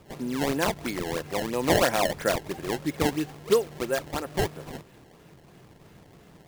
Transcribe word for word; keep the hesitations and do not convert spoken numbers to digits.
may not be your iPhone, no matter how attractive it is, because it's built for that kind of processing.